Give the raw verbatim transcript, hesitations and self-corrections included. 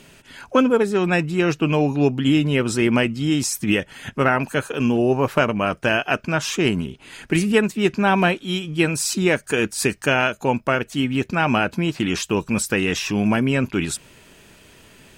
Он выразил надежду на углубление взаимодействия в рамках нового формата отношений. Президент Вьетнама и генсек ЦК Компартии Вьетнама отметили, что к настоящему моменту республика